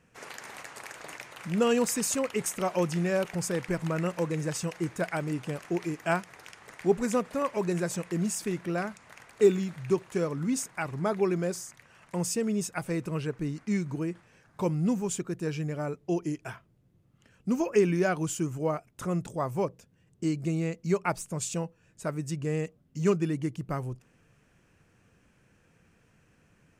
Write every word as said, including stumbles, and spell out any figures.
Dans une session extraordinaire, Conseil permanent Organisation État américain O E A, représentant Organisation hémisphérique là, élit Docteur Luis Armagolemes, ancien ministre Affaires étrangères pays Uruguay, comme nouveau secrétaire général O E A. Nouveau élu a recevoir trente-trois votes et gagner une abstention, ça veut dire gagner un délégué qui pas vote.